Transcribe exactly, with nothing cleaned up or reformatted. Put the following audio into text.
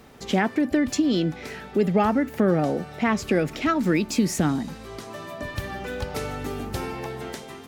Chapter thirteen with Robert Furrow, pastor of Calvary, Tucson.